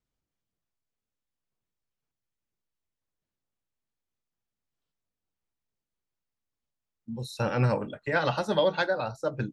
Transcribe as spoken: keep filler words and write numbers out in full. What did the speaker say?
بص انا هقول لك، هي على حسب، اول حاجه على حسب ال-